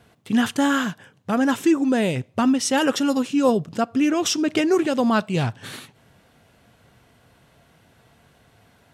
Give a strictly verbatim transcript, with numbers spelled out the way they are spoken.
Τι είναι αυτά, πάμε να φύγουμε, πάμε σε άλλο ξενοδοχείο, θα πληρώσουμε καινούρια δωμάτια.